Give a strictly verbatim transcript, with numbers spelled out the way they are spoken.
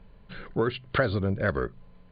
Worst president ever.